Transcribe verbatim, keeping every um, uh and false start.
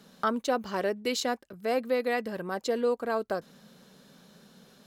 आमच्या भारत देशांत वेगवेगळ्या धर्माचे लोक रावतात.